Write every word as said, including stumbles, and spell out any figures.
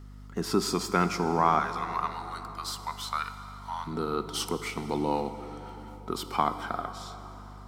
It's a substantial rise. I'm, I'm gonna link this website on the description below this podcast.